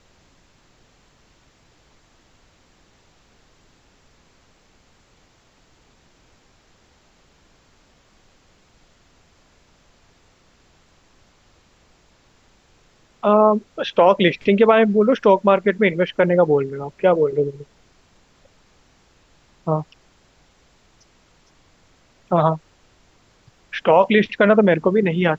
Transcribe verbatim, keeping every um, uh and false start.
Stock listing के बारे में बोलो, स्टॉक मार्केट में इन्वेस्ट करने का बोल रहे हो आप, क्या बोल रहे हो बोलो। हाँ हाँ हाँ। स्टॉक लिस्ट करना तो मेरे को भी नहीं